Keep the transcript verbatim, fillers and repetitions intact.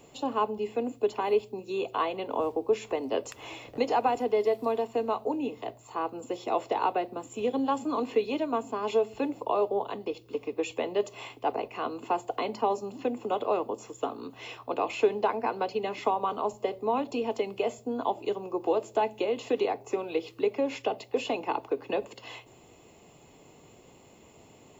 haben die fünf Beteiligten je einen Euro gespendet. Mitarbeiter der Detmolder Firma Uniretz haben sich auf der Arbeit massieren lassen und für jede Massage fünf Euro an Lichtblicke gespendet. Dabei kamen fast eintausendfünfhundert Euro zusammen. Und auch schönen Dank an Martina Schormann aus Detmold. Die hat den Gästen auf ihrem Geburtstag Geld für die Aktion Lichtblicke statt Geschenke abgeknüpft.